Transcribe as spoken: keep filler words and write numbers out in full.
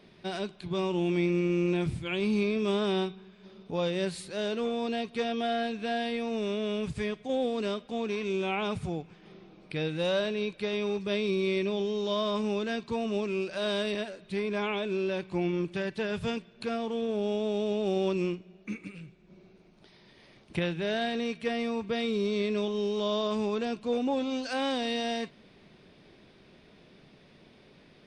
أكبر من نفعهما ويسألونك ماذا ينفقون قل العفو كذلك يبين الله لكم الآيات لعلكم تتفكرون كذلك يبين الله لكم الآيات